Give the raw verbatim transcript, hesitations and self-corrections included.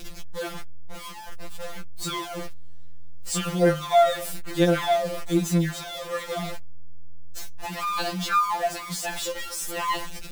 So, survive life, get out, eighteen years old, right now. And John has an exceptional stand.